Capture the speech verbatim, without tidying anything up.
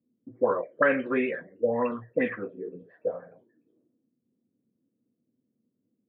for a friendly and warm interviewing style.